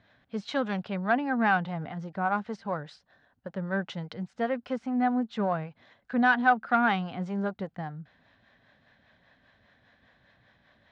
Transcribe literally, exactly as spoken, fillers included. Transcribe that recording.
His children came running around him as he got off his horse, but the merchant, instead of kissing them with joy, could not help crying as he looked at them.